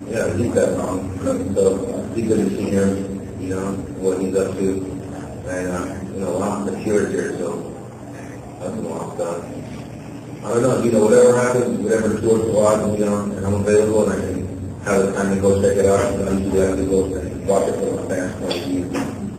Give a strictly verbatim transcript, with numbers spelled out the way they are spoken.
Yeah, he's got um, so be good to see him, you know, what he's up to. And, uh, you know, a lot matured here, so that's a lot of stuff. I don't know, you know, whatever happens, whatever towards the watch, you know, and I'm available and I can have the time to go check it out. And I usually have to go watch it from a fan's point of view.